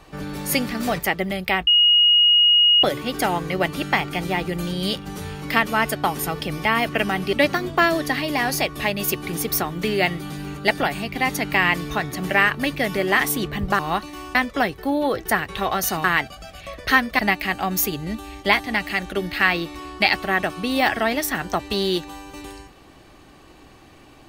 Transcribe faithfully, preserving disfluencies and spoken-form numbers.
ซึ่งทั้งหมดจะดำเนินการเปิดให้จองในวันที่แปดกันยายนนี้คาดว่าจะตอกเสาเข็มได้ประมาณเดือนโดยตั้งเป้าจะให้แล้วเสร็จภายใน สิบถึงสิบสอง เดือนและปล่อยให้ข้าราชการผ่อนชำระไม่เกินเดือนละ สี่พัน บาทการปล่อยกู้จากทอส.ผ่านธนาคารออมสินและธนาคารกรุงไทยในอัตราดอกเบี้ยร้อยละสามต่อปี